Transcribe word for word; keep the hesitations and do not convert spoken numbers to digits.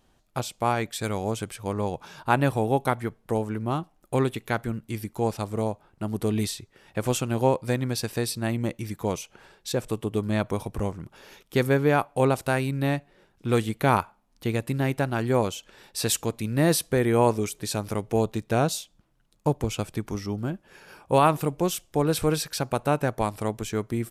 ας πάει, ξέρω εγώ, σε ψυχολόγο. Αν έχω εγώ κάποιο πρόβλημα, όλο και κάποιον ειδικό θα βρω να μου το λύσει, εφόσον εγώ δεν είμαι σε θέση να είμαι ειδικός σε αυτό το τομέα που έχω πρόβλημα. Και βέβαια όλα αυτά είναι λογικά, και γιατί να ήταν αλλιώς? Σε σκοτεινές περιόδους της ανθρωπότητας, όπως αυτή που ζούμε, ο άνθρωπος πολλές φορές εξαπατάται από ανθρώπους οι οποίοι